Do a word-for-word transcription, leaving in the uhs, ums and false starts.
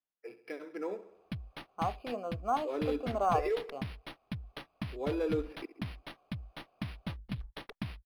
الكامب نو афина, знаешь, что ты нравишься? ولا لوسي